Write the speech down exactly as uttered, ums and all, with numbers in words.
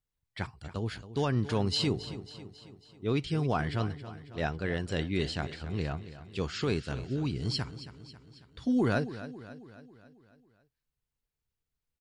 长得都是端庄秀美。有一天晚上呢，两个人在月下乘凉，就睡在了屋檐下。突然